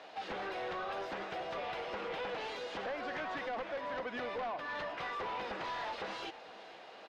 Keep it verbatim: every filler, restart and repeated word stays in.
Things are good, Chica. I hope things are good with you as well.